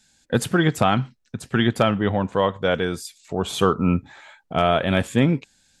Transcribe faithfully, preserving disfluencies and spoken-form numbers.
It's a pretty good time. It's a pretty good time to be a horned frog. That is for certain. Uh, and I think